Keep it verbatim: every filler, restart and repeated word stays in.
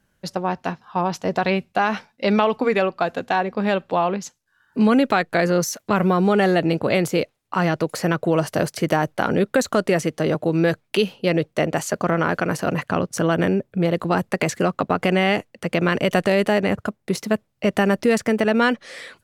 vaan, että haasteita riittää. En mä ollut kuvitellutkaan, että tämä niin kuin helppoa olisi. Monipaikkaisuus varmaan monelle niin kuin ensi ajatuksena kuulostaa just sitä, että on ykköskoti ja sitten on joku mökki. Ja nyt tässä korona-aikana se on ehkä ollut sellainen mielikuva, että keskiluokka pakenee tekemään etätöitä, ne jotka pystyvät etänä työskentelemään.